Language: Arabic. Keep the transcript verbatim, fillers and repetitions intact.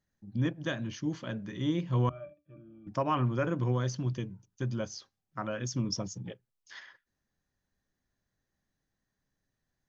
بنبدأ نشوف قد إيه هو ال- طبعا المدرب هو اسمه تيد تيد لاسو على اسم المسلسل يعني.